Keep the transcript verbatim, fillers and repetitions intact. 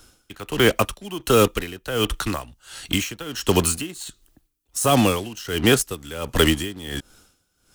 которые откуда-то прилетают к нам и считают, что вот здесь самое лучшее место для проведения